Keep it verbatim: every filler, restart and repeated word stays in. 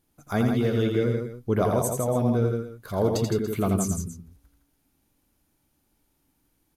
einjährige oder ausdauernde krautige Pflanzen.